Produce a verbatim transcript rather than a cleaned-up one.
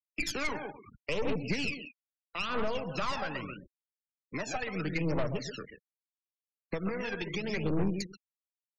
True. A D. Anno Domini. And that's not even the beginning of our history, but merely the beginning of the new